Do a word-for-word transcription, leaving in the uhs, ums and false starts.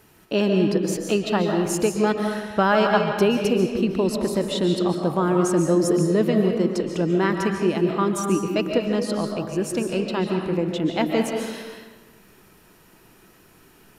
end H I V stigma by updating people's perceptions of the virus, and those living with it dramatically enhance the effectiveness of existing H I V prevention efforts.